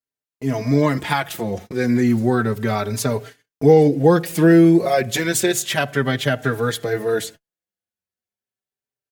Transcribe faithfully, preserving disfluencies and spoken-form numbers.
you know, more impactful than the Word of God. And so we'll work through uh, Genesis chapter by chapter, verse by verse.